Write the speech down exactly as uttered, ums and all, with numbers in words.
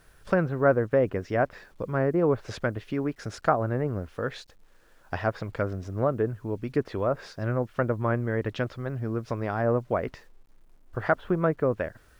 Plans are rather vague as yet, but my idea was to spend a few weeks in Scotland and England first. I have some cousins in London who will be good to us, and an old friend of mine married a gentleman who lives on the Isle of Wight. Perhaps we might go there.